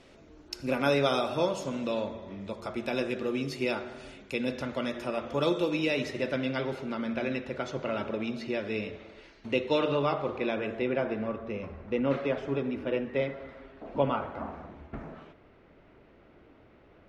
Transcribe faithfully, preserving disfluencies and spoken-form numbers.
Granada y Badajoz son dos, dos capitales de provincia que no están conectadas por autovía y sería también algo fundamental en este caso para la provincia de, de Córdoba, porque la vertebra de norte, de norte a sur en diferentes comarcas.